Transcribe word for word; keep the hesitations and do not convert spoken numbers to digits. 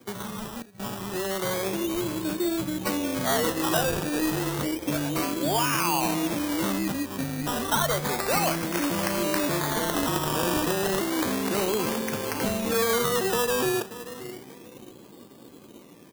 Wow! How did you do it?